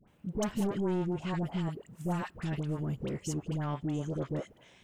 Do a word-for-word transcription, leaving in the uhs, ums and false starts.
definitely we haven't had that kind of a winter, so we can all be a little bit